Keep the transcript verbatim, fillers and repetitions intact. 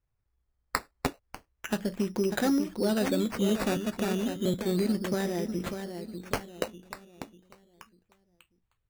Akakiikuru kamwe wabazamu kimwe kya kataano notunga emitwaro abiri.